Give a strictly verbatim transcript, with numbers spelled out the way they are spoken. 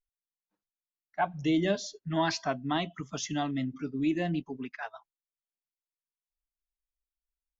Cap d'elles no ha estat mai professionalment produïda ni publicada.